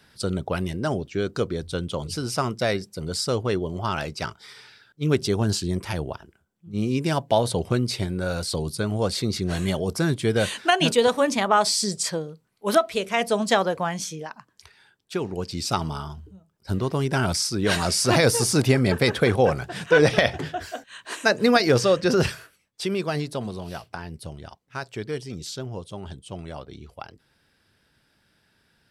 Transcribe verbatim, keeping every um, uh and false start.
真的观念，但我觉得个别尊重。事实上在整个社会文化来讲，因为结婚时间太晚了，你一定要保守婚前的守贞或性行为面，我真的觉得那你觉得婚前要不要试车？我说撇开宗教的关系啦，就逻辑上嘛，很多东西当然有试用啊，还有十四天免费退货呢对不对？那另外有时候就是亲密关系重不重要？当然重要，它绝对是你生活中很重要的一环。